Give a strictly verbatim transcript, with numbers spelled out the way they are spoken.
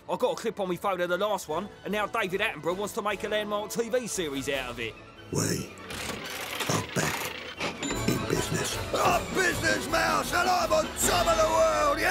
I got a clip on my phone of the last one, and now David Attenborough wants to make a landmark T V series out of it. We are back in business. Our business, mouse, and I'm on top of the world, yeah?